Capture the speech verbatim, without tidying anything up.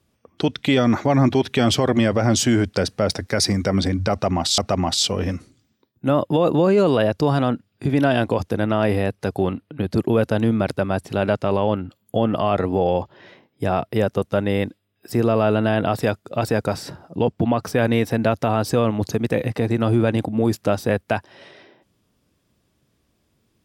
tutkijan, vanhan tutkijan sormia vähän syyhyttäisi päästä käsiin tämmöisiin datamassoihin? No voi, voi olla, ja tuohan on hyvin ajankohtainen aihe, että kun nyt ruvetaan ymmärtämään, että sillä datalla on, on arvoa ja, ja tota niin, sillä lailla näin asiak, asiakas loppumaksaja, niin sen datahan se on, mutta se miten ehkä siinä on hyvä niin kuin muistaa se, että